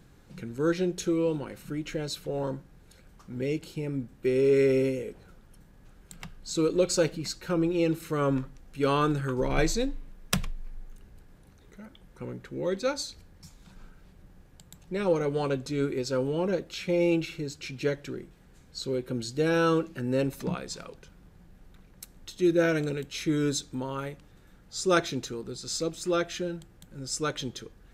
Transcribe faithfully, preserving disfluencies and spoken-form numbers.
Conversion tool, my free transform, make him big. So it looks like he's coming in from beyond the horizon. Okay, coming towards us. Now what I want to do is I want to change his trajectory. So it comes down and then flies out. To do that, I'm going to choose my selection tool. There's a subselection and the selection tool.